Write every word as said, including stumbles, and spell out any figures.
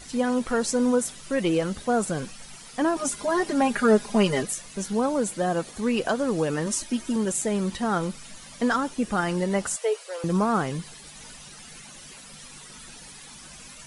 The young person was pretty and pleasant, and I was glad to make her acquaintance, as well as that of three other women speaking the same tongue and occupying the next stateroom to mine.